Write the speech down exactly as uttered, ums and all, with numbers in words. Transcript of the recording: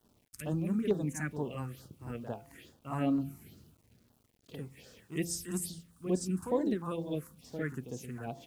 And let me give an example of, of that. Um, okay, it's, it's what's important about what, sorry to say that,